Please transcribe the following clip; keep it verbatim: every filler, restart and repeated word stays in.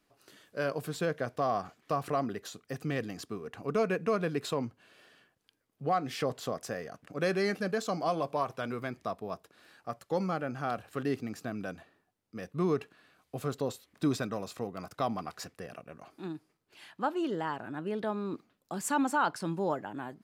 och försöker ta, ta fram liksom ett medlingsbud. Och då är det, då är det liksom one shot så att säga. Och det är egentligen det som alla parter nu väntar på, att, att kommer den här förlikningsnämnden med ett bud, och förstås tusen dollars frågan, att kan man acceptera det då? Mm. Vad vill lärarna? Vill de samma sak som vårdarna?